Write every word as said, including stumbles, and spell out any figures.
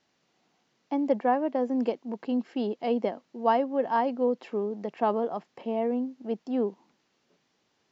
And the driver doesn't get booking fee either. Why would I go through the trouble of pairing with you?